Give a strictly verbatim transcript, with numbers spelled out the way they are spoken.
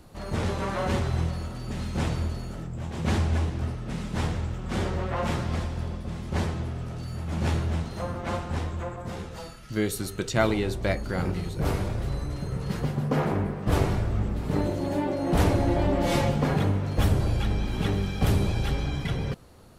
Versus Battalia's background music.